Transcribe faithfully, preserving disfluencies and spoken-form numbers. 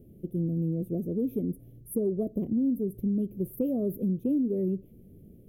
making their New Year's resolutions. So what that means is to make the sales in January